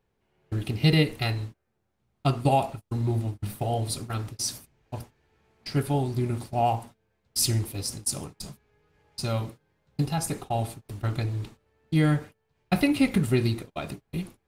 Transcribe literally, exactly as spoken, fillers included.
You can hit it, and a lot of removal revolves around this Shrivel, Lunar Claw, Searing Fist, and so on and so forth. So, fantastic call for the Bergen here. I think it could really go either way.